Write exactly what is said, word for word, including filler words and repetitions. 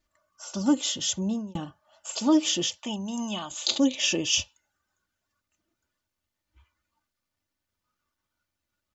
Слышишь меня? Слышишь ты меня? Слышишь?